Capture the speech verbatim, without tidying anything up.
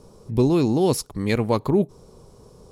Былой лоск, мир вокруг